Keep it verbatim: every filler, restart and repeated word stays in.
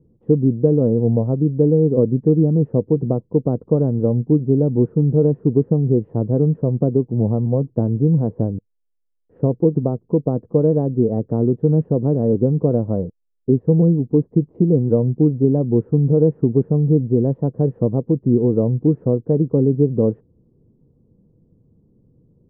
উচ্চ বিদ্যালয় ও মহাবিদ্যালয়ের অডিটোরিয়ামে শপথ বাক্য পাঠ করান রংপুর জেলা বসুন্ধরা শুভসংঘের সাধারণ সম্পাদক মোহাম্মদ তানজিম হাসান। শপথ বাক্য পাঠ করার আগে এক আলোচনা সভার আয়োজন করা হয়। এ সময় উপস্থিত ছিলেন রংপুর জেলা বসুন্ধরা শুভসংঘের জেলা শাখার সভাপতি ও রংপুর সরকারি কলেজের দর্শক